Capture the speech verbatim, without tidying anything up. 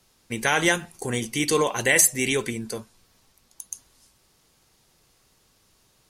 In Italia con il titolo Ad est di Rio Pinto.